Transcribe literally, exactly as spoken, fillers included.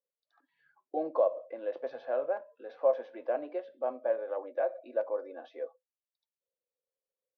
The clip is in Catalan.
Un cop en l'espessa selva, les forces britàniques van perdre la unitat i la coordinació.